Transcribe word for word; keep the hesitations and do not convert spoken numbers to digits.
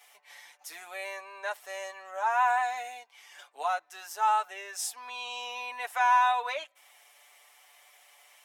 doing nothing right. What does all this mean if I wake